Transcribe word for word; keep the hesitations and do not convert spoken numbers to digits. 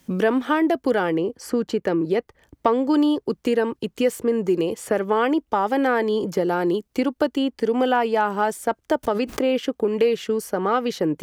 ब्रह्माण्डपुराणे सूचितं यत् पङ्गुनी उत्तिरम् इत्यस्मिन् दिने सर्वाणि पावनानि जलानि तिरुपति तिरुमलायाः सप्त पवित्रेषु कुण्डेषु समाविशन्ति।